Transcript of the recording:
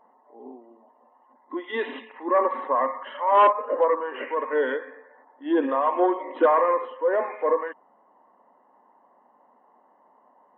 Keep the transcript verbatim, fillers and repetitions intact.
तो ये स्फुरण साक्षात परमेश्वर है, ये नामोच्चारण स्वयं परमेश्वर